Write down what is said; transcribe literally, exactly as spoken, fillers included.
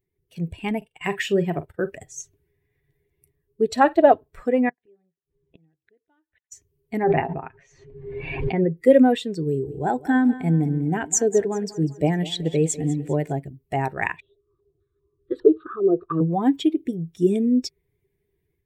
Can panic actually have a purpose? We talked about putting our feelings in our good box and our bad box. And the good emotions we welcome, and the not so good ones we banish to the basement and avoid like a bad rash. This week for homework, I want you to begin